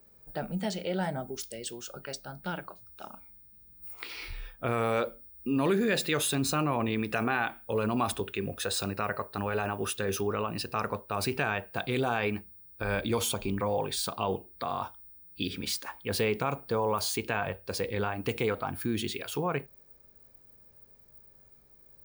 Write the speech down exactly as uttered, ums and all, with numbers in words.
Että mitä se eläinavusteisuus oikeastaan tarkoittaa? Öö, no lyhyesti, jos sen sanoo, niin mitä mä olen omassa tutkimuksessani tarkoittanut eläinavusteisuudella, niin se tarkoittaa sitä, että eläin ö, jossakin roolissa auttaa ihmistä. Ja se ei tarvitse olla sitä, että se eläin tekee jotain fyysisiä suoritteita.